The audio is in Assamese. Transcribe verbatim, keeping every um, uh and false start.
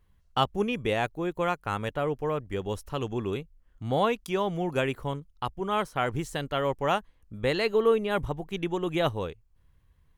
আপুনি বেয়াকৈ কৰা কাম এটাৰ ওপৰত ব্যৱস্থা ল'বলৈ মই কিয় মোৰ গাড়ীখন আপোনাৰ ছাৰ্ভিছ চেণ্টাৰৰ পৰা বেলেগলৈ নিয়াৰ ভাবুকি দিবলগীয়া হয়?